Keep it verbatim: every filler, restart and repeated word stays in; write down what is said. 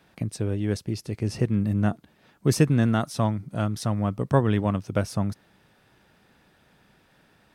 into a U S B stick is hidden in that was hidden in that song um, somewhere, but probably one of the best songs.